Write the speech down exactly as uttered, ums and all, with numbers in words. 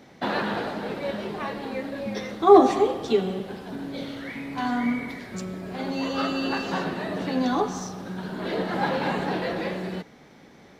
We're really happy you're here. Oh, thank you. Um, anything else?